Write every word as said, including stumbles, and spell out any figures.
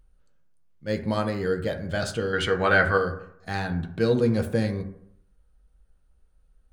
make money or get investors or whatever, and building a thing